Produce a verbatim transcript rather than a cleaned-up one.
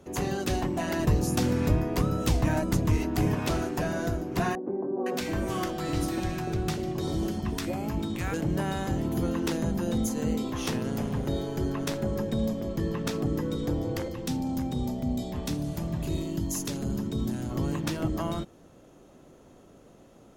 Till the night is through, got to get you undone like you want me to. Got the night for levitation. Can't stop now when you're on.